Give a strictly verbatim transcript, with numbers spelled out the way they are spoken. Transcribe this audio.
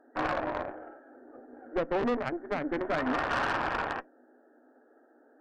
야, 너는 안 주면 안 되는 거 아니야?